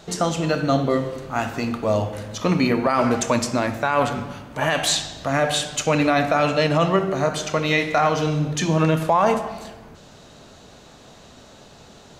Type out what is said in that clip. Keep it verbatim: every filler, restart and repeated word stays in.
It tells me that number. I think, well, it's going to be around the twenty-nine thousand. Perhaps, perhaps twenty-nine thousand eight hundred, perhaps twenty-eight thousand two hundred five.